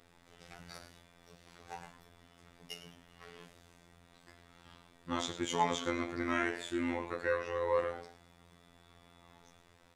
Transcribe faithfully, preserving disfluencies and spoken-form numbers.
Наша печеночка напоминает фильм «Какая уже говорю».